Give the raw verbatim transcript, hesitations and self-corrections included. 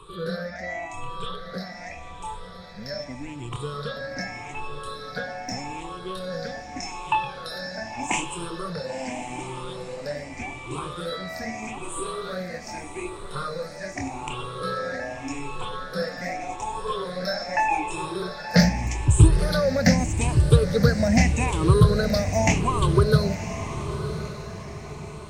Sitting on my doorstep, baking with my head down, alone in my own world with no